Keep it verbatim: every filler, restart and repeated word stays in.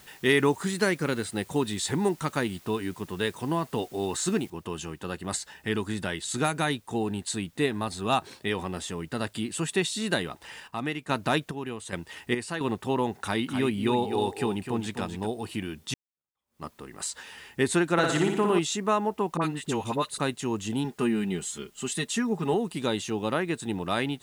えー、ろくじ台からですね工事専門家会議ということでこの後すぐにご登場いただきます。えー、ろくじ台菅外交についてまずは、えー、お話をいただき、そしてしちじ台はアメリカ大統領選、えー、最後の討論会いよいよ今日日本時間のお昼じゅうなっております。それから自民党の石破元幹事長派閥会長辞任というニュース、そして中国の王毅外相が来月にも来日